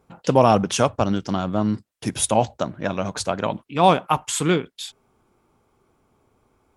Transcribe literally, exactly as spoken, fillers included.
inte bara arbetsköparen utan även typ staten i allra högsta grad. Ja, absolut.